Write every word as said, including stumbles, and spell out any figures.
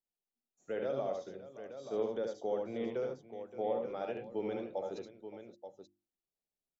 Freda Larson served as coordinator for Married Women Office.